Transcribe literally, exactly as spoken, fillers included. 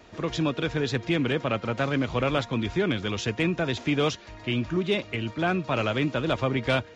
Próximo trece de septiembre para tratar de mejorar las condiciones de los setenta despidos que incluye el plan para la venta de la fábrica